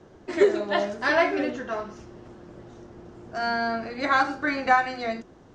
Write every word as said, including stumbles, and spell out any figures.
I like miniature dogs. Um, if your house is burning down and you're